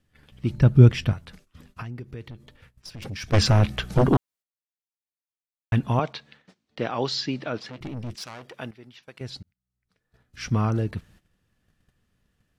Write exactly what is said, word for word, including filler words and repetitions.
liegt der Bürgstadt, eingebettet zwischen Spessart und ein Ort, der aussieht, als hätte ihn die Zeit ein wenig vergessen. Schmale,